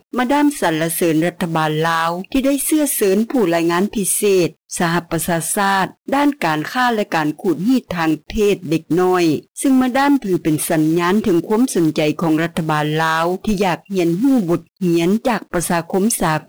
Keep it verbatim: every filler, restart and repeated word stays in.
มาดามสรรเสริญรัฐบาลลาวที่ได้เสื้อเสริญผู้รายงานพิเศษสหประชาชาติด้านการฆ่าและการขูดรีดทางเพศเด็กน้อยซึ่งมาดามถือเป็นสัญญาณถึงความสนใจของรัฐบาลลาวที่อยากเรียนรู้บทเรียนจากประชาคมสา